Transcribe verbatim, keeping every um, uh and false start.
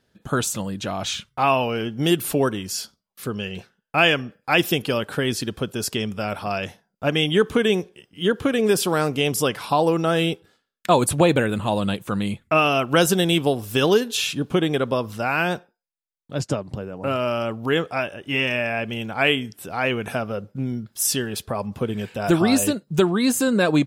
personally, Josh? Oh, mid forties for me. I am. I think y'all are crazy to put this game that high. I mean, you're putting you're putting this around games like Hollow Knight. Oh, it's way better than Hollow Knight for me. Uh, Resident Evil Village. You're putting it above that. I still haven't played that one. Uh, Rim, I, yeah, I mean, I I would have a serious problem putting it that the high. reason the reason that we